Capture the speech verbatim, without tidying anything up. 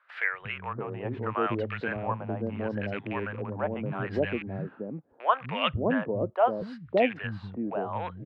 fairly or go the extra mile to present Mormon ideas as a Mormon would recognize them. One book that does do this well